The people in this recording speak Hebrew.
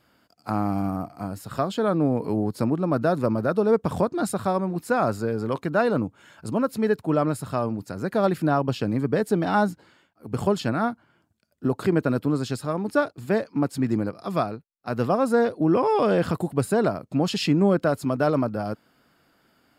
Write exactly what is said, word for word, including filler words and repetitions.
השכר שלנו הוא צמוד למדד, והמדד עולה בפחות מהשכר הממוצע, אז זה, זה לא כדאי לנו. אז בואו נצמיד את כולם לשכר הממוצע. זה קרה לפני ארבע שנים, ובעצם מאז, בכל שנה, לוקחים את הנתון הזה של שכר הממוצע, ומצמידים אליו. אבל הדבר הזה הוא לא חקוק בסלע, כמו ששינו את ההצמדה למדד,